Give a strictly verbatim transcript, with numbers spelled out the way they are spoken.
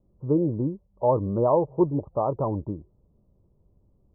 swing لی اور میاؤ خود مختار کاؤنٹی